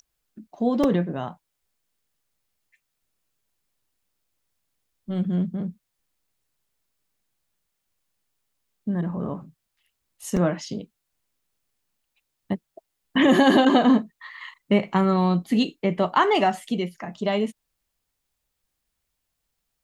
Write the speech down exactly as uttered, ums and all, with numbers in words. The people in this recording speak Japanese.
行動力が。うん、うん、うん。なるほど。素晴らしい。え、あの、次、えっと、雨が好きですか嫌いですか？